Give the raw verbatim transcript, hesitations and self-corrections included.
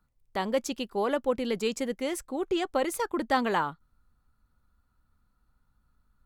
தங்கச்சிக்கு கோலப் போட்டில ஜெயிச்சதுக்கு ஸ்கூட்டிய பரிசா குடுத்தாங்களா?